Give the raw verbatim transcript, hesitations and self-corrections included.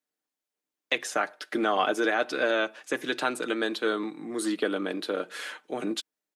Exakt, genau. Also der hat äh, sehr viele Tanzelemente, Musikelemente und